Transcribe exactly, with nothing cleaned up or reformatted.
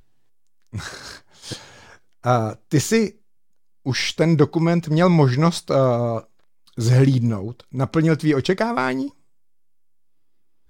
A ty jsi už ten dokument měl možnost uh, zhlídnout. Naplnil tvý očekávání?